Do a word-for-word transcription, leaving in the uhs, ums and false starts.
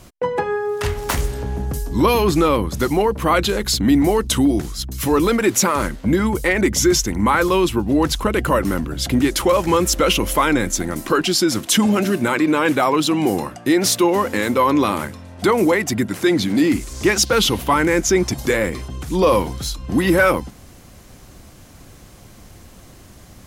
Lowe's knows that more projects mean more tools. For a limited time, new and existing MyLowe's Rewards credit card members can get twelve-month special financing on purchases of two hundred ninety-nine dollars or more, in-store and online. Don't wait to get the things you need. Get special financing today. Lowe's. We help.